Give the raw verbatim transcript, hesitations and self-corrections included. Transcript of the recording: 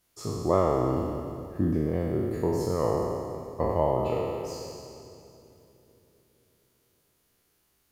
Loudly, who demanded Cosell apologize.